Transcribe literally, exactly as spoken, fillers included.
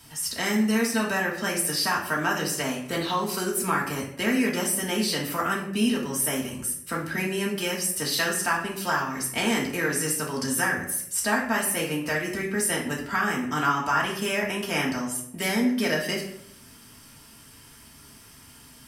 And there's no better place to shop for Mother's Day than Whole Foods Market. They're your destination for unbeatable savings, from premium gifts to show-stopping flowers and irresistible desserts. Start by saving thirty-three percent with Prime on all body care and candles. Then get a fifty